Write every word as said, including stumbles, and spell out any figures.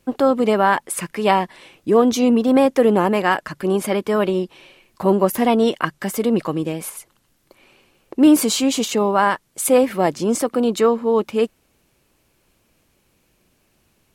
東部では昨夜 よんじゅうミリメートル の雨が確認されており、今後さらに悪化する見込みです。ミンス州首相は、政府は迅速に情報を提供